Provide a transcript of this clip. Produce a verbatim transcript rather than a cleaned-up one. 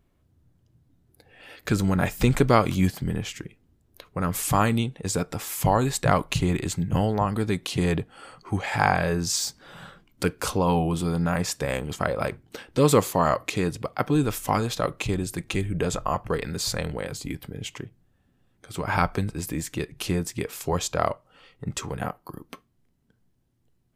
Because when I think about youth ministry, what I'm finding is that the farthest out kid is no longer the kid who has the clothes or the nice things, right? Like, those are far out kids, but I believe the farthest out kid is the kid who doesn't operate in the same way as the youth ministry. Because what happens is these get, kids get forced out into an out group.